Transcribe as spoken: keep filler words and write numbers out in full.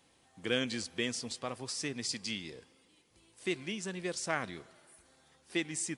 Grandes bênçãos para você nesse dia. Feliz aniversário. Felicidade.